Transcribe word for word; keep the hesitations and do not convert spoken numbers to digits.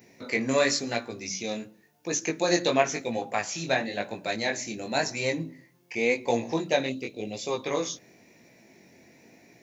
que no es una condición pues, que puede tomarse como pasiva en el acompañar, sino más bien que conjuntamente con nosotros